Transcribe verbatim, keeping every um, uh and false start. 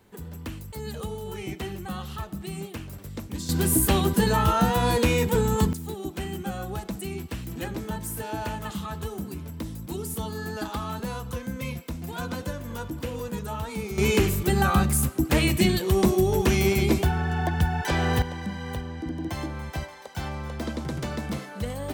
القوة بالمحبة مش بالصوت العالي، باللطف وبالمودة. لما بسامح عدوي بوصل لأعلى قمة، وأبدا ما بكون ضعيف، بالعكس هيدي القوة.